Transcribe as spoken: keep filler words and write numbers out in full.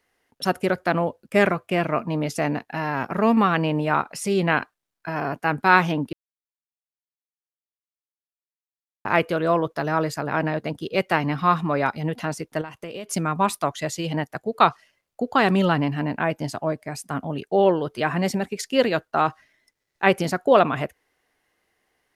Sä oot kirjoittanut Kerro kerro -nimisen ää, romaanin ja siinä ää, tämän päähenkilön äiti oli ollut tälle Alisalle aina jotenkin etäinen hahmo ja, ja nyt hän sitten lähtee etsimään vastauksia siihen, että kuka, kuka ja millainen hänen äitinsä oikeastaan oli ollut. Ja hän esimerkiksi kirjoittaa äitinsä kuolemahetkellä